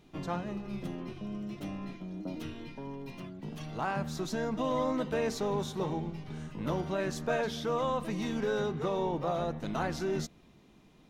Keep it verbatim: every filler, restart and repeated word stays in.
Time. Life's so simple and the pace so slow. No place special for you to go, but the nicest